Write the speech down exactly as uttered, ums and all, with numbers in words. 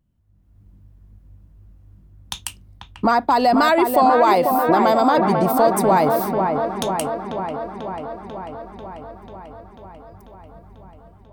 My palle marry four wife, na my mama be the fourth wife.